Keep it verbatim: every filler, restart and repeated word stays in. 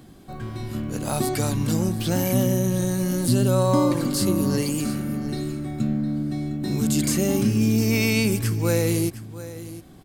But I've got no plans at all to leave. Would you take away